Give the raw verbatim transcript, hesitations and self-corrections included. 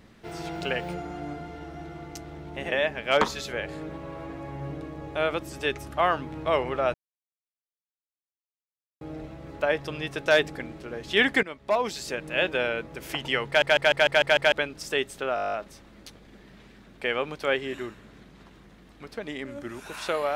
Klik. Hehe, ruis is weg. Uh, wat is dit? Arm. Oh, hoe laat? Tijd om niet de tijd te kunnen te lezen. Jullie kunnen een pauze zetten, hè, de, de video. Kijk, kijk, kijk, kijk, kijk, kijk, ik ben steeds te laat. Oké, okay, wat moeten wij hier doen? Moeten wij niet in broek of zo aan?